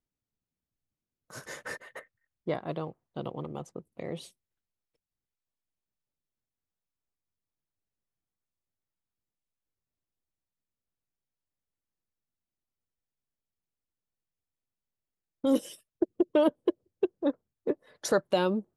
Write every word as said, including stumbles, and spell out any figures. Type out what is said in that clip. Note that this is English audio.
Yeah, I don't I don't want to mess with bears. Trip them.